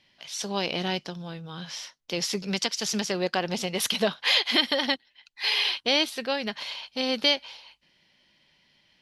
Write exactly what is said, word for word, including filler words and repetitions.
すごい偉いと思います。で、す、めちゃくちゃすみません、上から目線ですけど。えー、すごいな。えーで、